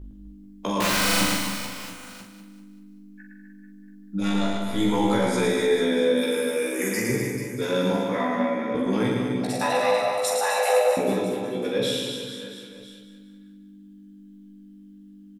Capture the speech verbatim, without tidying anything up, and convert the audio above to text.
ده في موقع زي يوديمي، ده موقع اونلاين موجود ببلاش.